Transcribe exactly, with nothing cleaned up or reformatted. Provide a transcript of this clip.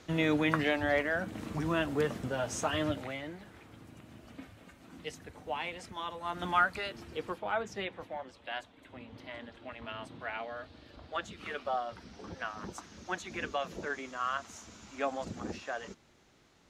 New wind generator. We went with the Silent Wind. It's the quietest model on the market. It I would say it performs best between ten to twenty miles per hour. Once you get above knots, once you get above thirty knots, you almost want to shut it